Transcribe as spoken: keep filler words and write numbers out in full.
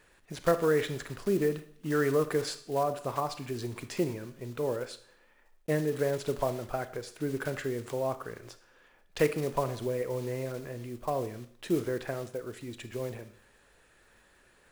His preparations completed, Eurylochus lodged the hostages in Cutinium, in Doris, and advanced upon Naupactus through the country of the Locrians, taking upon his way Oeneon and Eupalium, two of their towns that refused to join him.